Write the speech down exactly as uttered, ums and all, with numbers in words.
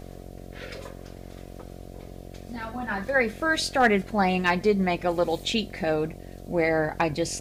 Now, when I very first started playing, I did make a little cheat code where I just